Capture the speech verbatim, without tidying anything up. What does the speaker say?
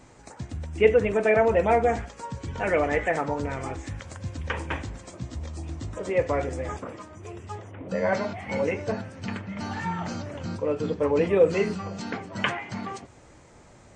ciento cincuenta gramos de masa, una rebanadita de jamón nada más. Así de fácil, vean. Le agarro la bolita con nuestro super bolillo dos mil.